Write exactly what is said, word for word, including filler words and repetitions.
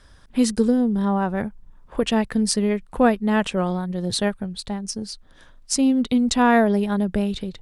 His gloom, however, which I considered quite natural under the circumstances, seemed entirely unabated.